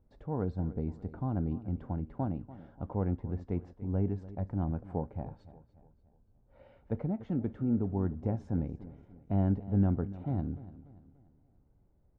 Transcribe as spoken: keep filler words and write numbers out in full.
tourism-based economy in twenty twenty, according to the state's latest economic forecast. The connection between the word decimate and the number ten